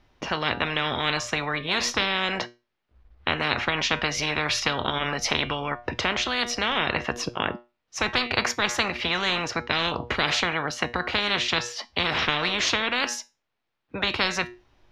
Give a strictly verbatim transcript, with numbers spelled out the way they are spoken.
to let them know honestly where you stand, and that friendship is either still on the table or potentially it's not if it's not. So I think expressing feelings without pressure to reciprocate is just in how you share this, because if